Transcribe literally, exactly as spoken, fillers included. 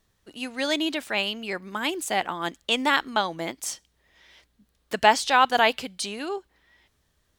You really need to frame your mindset on, in that moment, the best job that I could do